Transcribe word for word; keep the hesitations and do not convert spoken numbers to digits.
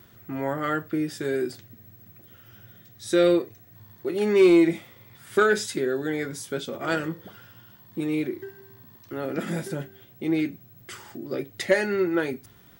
More heart pieces. So, what you need first here, we're gonna get this special item. You need, no, no, that's not. You need like ten knights.